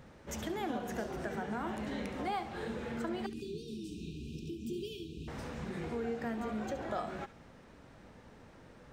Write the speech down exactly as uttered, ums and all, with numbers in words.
去年も使ってたかな。で髪型こういう感じにちょっと